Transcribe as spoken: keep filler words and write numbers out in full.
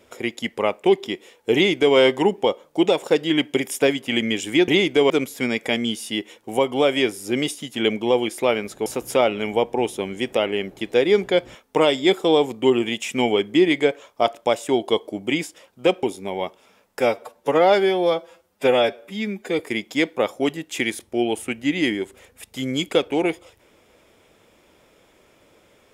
реки-протоки рейдовая группа, куда входили представители межведомственной комиссии во главе с заместителем главы Славянского социальным вопросам Виталием Титаренко, проехала вдоль речного берега от поселка Кубрис до Поздного. Как правило, тропинка к реке проходит через полосу деревьев, в тени которых